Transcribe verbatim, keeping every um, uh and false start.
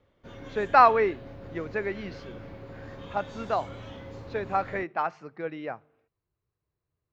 所以大卫有这个意识，他知道，所以他可以打死歌利亚。